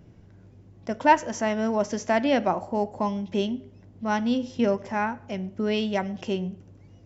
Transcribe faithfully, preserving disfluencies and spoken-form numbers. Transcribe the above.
the class assignment was to study about Ho Kwon Ping Bani Haykal and Baey Yam Keng